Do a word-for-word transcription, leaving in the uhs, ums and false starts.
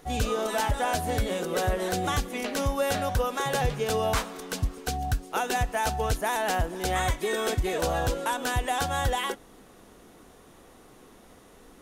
tí o bá tọ́ sílẹ̀ wẹ̀rẹ̀ má finú wénú kó má lọ jẹ́wọ́ ọbẹ̀ tako sára mi àjẹ́ òde wọ̀ ọmọdé ọmọ láti.